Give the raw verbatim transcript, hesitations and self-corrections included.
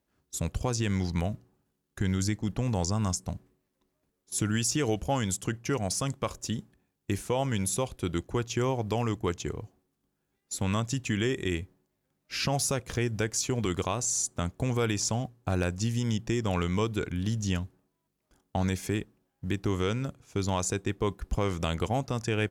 son troisième mouvement, que nous écoutons dans un instant. Celui-ci reprend une structure en cinq parties et forme une sorte de quatuor dans le quatuor. Son intitulé est « Chant sacré d'action de grâce d'un convalescent à la divinité dans le mode lydien ». En effet, Beethoven, faisant à cette époque preuve d'un grand intérêt